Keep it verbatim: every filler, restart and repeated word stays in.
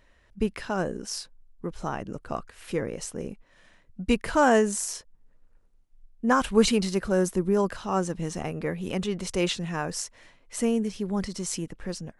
"Because," replied Lecoq furiously, "because—" Not wishing to disclose the real cause of his anger, he entered the station house, saying that he wanted to see the prisoner.